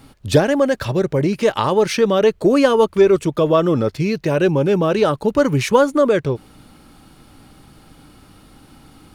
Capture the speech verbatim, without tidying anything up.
જ્યારે મને ખબર પડી કે આ વર્ષે મારે કોઈ આવક વેરો ચૂકવવાનો નથી, ત્યારે મને મારી આંખો પર વિશ્વાસ ન બેઠો.